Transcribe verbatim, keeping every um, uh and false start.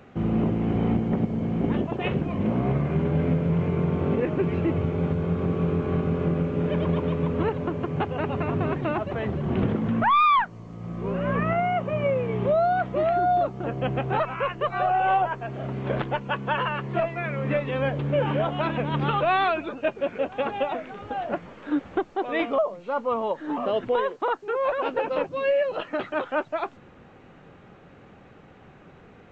Niko, zapoj ho. Da odpojil. Da se to odpojil.